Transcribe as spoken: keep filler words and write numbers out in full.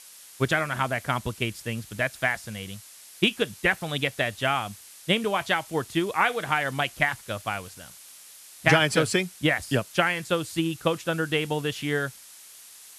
which I don't know how that complicates things, but that's fascinating. He could definitely get that job. Name to watch out for, too. I would hire Mike Kafka if I was them. Kafka, Giants O C? Yes. Yep. Giants O C, coached under Dable this year.